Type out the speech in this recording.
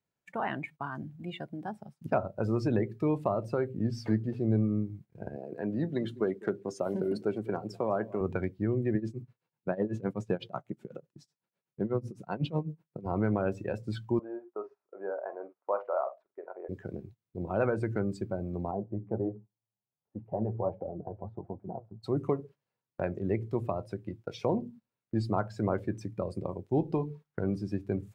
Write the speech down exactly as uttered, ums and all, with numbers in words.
Steuern sparen. Wie schaut denn das aus? Ja, also das Elektrofahrzeug ist wirklich in den, äh, ein Lieblingsprojekt, könnte man sagen, der österreichischen Finanzverwaltung oder der Regierung gewesen, weil es einfach sehr stark gefördert ist. Wenn wir uns das anschauen, dann haben wir mal als erstes Goodie, dass wir einen Vorsteuerabzug generieren können. Normalerweise können Sie bei einem normalen P K W sich keine Vorsteuern einfach so vom Finanzamt zurückholen. Beim Elektrofahrzeug geht das schon. Bis maximal vierzigtausend Euro brutto können Sie sich den